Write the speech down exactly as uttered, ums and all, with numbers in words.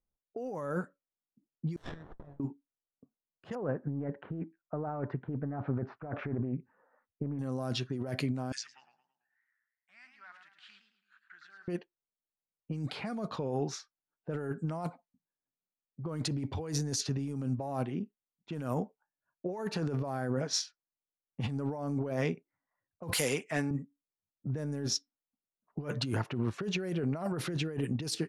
or you kill it and yet keep allow it to keep enough of its structure to be immunologically recognizable. And you have to keep preserve it in chemicals that are not going to be poisonous to the human body, you know, or to the virus in the wrong way. Okay, and then there's what do you have to refrigerate it or not refrigerate it and distri-